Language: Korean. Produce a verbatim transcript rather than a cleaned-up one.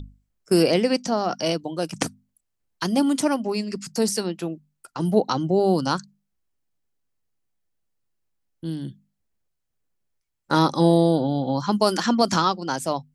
그 엘리베이터에 뭔가 이렇게 탁 안내문처럼 보이는 게 붙어 있으면 좀 안 보, 안 보나? 음. 아, 어, 어, 어. 한 번, 한 번 당하고 나서.